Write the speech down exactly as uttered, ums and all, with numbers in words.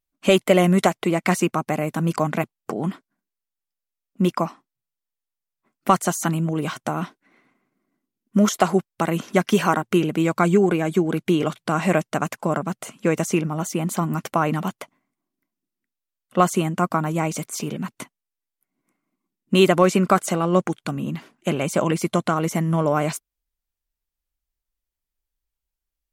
Heittelee mytättyjä käsipapereita Mikon reppuun. Miko. Vatsassani muljahtaa. Musta huppari ja kihara pilvi, joka juuri ja juuri piilottaa höröttävät korvat, joita silmälasien sangat painavat. Lasien takana jäiset silmät. Niitä voisin katsella loputtomiin, ellei se olisi totaalisen noloa ja